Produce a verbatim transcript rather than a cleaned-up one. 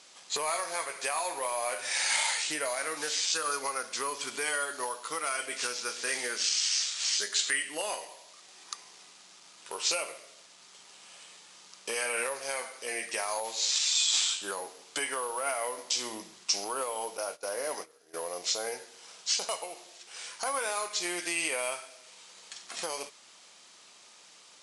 So I don't have a dowel rod. You know, I don't necessarily want to drill through there, nor could I, because the thing is six feet long for seven. And I don't have any dowels, you know, bigger around to drill that diameter. You know what I'm saying? So I went out to the, uh, you know, the